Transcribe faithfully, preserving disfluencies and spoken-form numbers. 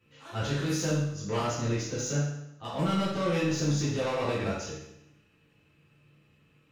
A řekli jsem, zbláznili jste se? A ona na to, jen jsem si dělala legraci.